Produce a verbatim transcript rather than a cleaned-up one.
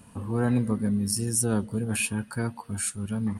bahura n'imbogamizi z'abagore bashaka kubashora mu